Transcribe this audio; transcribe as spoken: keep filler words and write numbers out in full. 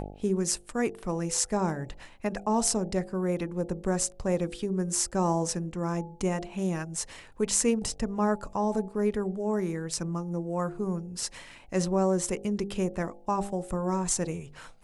He was frightfully scarred, and also decorated with a breastplate of human skulls and dried dead hands, which seemed to mark all the greater warriors among the Warhoons, as well as to indicate their awful ferocity,